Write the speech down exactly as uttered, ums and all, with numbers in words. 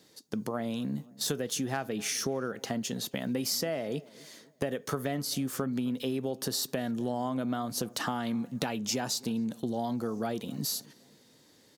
the brain so that you have a shorter attention span. They say that it prevents you from being able to spend long amounts of time digesting longer writings.